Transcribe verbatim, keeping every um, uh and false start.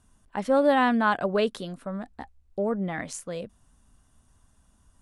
I feel that I am not awaking from ordinary sleep.